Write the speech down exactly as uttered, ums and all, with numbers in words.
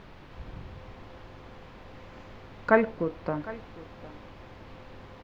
калькутта